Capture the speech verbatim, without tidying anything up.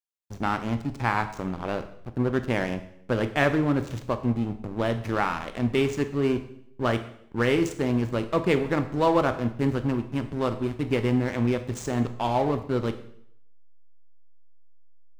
I'm not anti-tax, I'm not a fucking libertarian, but like everyone is just fucking being bled dry. And basically, like, Ray's thing is like, okay, we're going to blow it up. And Finn's like, no, we can't blow it up. We have to get in there and we have to send all of the, like,